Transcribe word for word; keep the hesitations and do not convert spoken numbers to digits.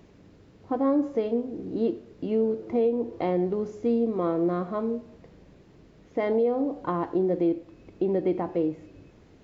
Pritam Singh Ip Yiu Tung and Lucy Ratnammah Samuel are in the in the database